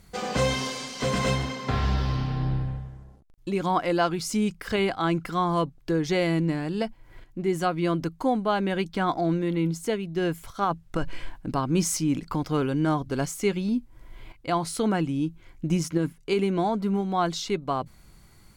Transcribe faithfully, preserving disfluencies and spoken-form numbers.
L'Iran et la Russie créent un grand hub de G N L. Des avions de combat américains ont mené une série de frappes par missiles contre le nord de la Syrie. Et en Somalie, dix-neuf éléments du mouvement Al-Shabaab